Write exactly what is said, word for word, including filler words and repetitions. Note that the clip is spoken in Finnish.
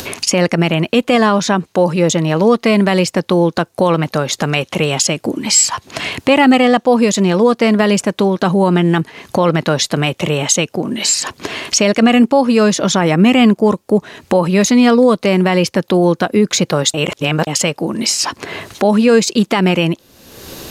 Selkämeren eteläosa, pohjoisen ja luoteen välistä tuulta kolmetoista metriä sekunnissa. Perämerellä pohjoisen ja luoteen välistä tuulta huomenna kolmetoista metriä sekunnissa. Selkämeren pohjoisosa ja merenkurkku, pohjoisen ja luoteen välistä tuulta yksitoista metriä sekunnissa. Pohjois-Itämeren